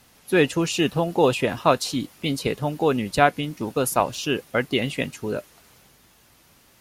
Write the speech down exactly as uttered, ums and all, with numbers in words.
最初是通过选号器并且通过女嘉宾逐个扫视而点选出的。